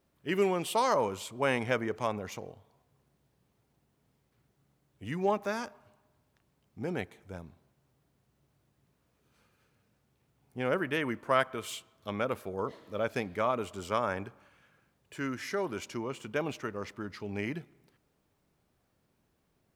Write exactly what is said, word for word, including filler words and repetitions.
even when sorrow is weighing heavy upon their soul. You want that? Mimic them. You know, every day we practice a metaphor that I think God has designed to show this to us, to demonstrate our spiritual need.